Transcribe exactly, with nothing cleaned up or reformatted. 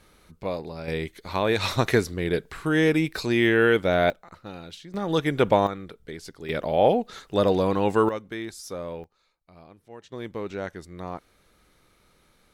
But, like, Hollyhock has made it pretty clear that uh, she's not looking to bond, basically, at all, let alone over Rugby. So, uh, unfortunately, BoJack is not